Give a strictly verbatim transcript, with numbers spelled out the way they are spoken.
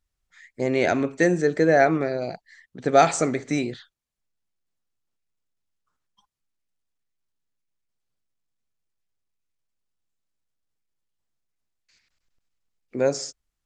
يعني اما بتنزل كده يا عم بتبقى احسن بكتير. بس